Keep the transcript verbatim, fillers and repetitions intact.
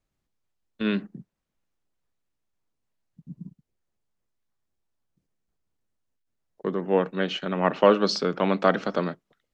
امم كود اوف وار ماشي، انا معرفهاش بس طالما انت عارفها تمام.